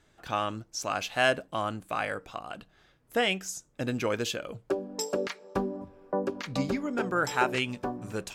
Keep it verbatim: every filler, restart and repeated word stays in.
com slash head on fire pod. Thanks, and enjoy the show. Do you remember having the